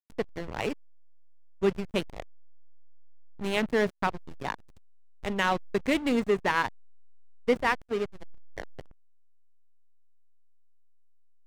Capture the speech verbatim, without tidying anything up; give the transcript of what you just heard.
of your life, would you take it? And the answer is probably yes. And now the good news is that this actually isn't a prescription.